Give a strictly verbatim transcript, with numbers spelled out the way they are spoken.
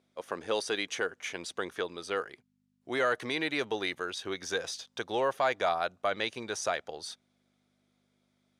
from Hill City Church in Springfield, Missouri. We are a community of believers who exist to glorify God by making disciples